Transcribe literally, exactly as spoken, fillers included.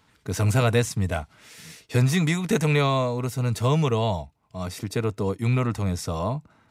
그 성사가 됐습니다. 현직 미국 대통령으로서는 처음으로 어, 실제로 또 육로를 통해서